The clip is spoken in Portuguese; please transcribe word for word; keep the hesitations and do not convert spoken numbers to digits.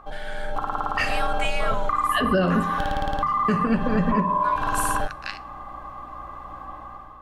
Meu Deus. Vamos. Nossa.